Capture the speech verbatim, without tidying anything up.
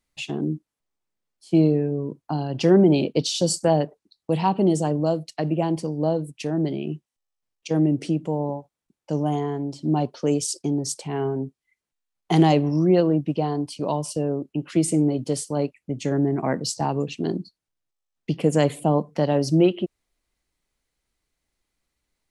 to uh, Germany. It's just that what happened is I loved, I began to love Germany, German people, the land, my place in this town. And I really began to also increasingly dislike the German art establishment because I felt that I was making